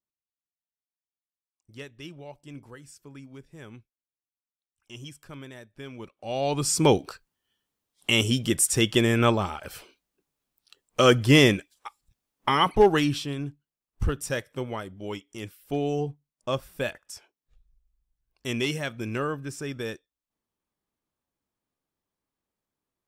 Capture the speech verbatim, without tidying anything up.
Yet they walk in gracefully with him, and he's coming at them with all the smoke, and he gets taken in alive. Again, Operation Protect the White Boy in full effect. And they have the nerve to say that